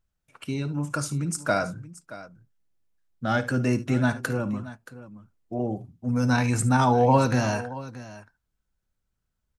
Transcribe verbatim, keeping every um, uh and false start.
Porque eu não vou ficar subindo escada. Na hora que eu deitei na cama, ô, o meu nariz na hora